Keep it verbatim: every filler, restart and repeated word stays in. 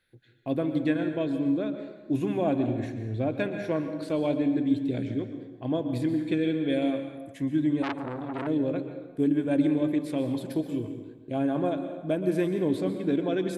Adam ki genel bazında uzun vadeli düşünüyor. Zaten şu an kısa vadeli de bir ihtiyacı yok. Ama bizim ülkelerin veya üçüncü dünya ülkelerinin genel olarak böyle bir vergi muafiyeti sağlaması çok zor. Yani ama ben de zengin olsam giderim Arabistan